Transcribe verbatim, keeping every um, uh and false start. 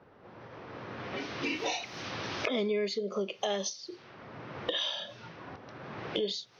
And you're just gonna click S. Just